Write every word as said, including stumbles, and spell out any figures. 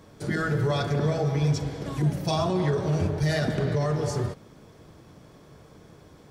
The spirit of rock and roll means you follow your own path regardless of